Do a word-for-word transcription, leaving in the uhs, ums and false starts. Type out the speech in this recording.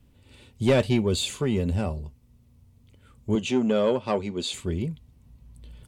Yet he was free in hell. Would you know how he was free?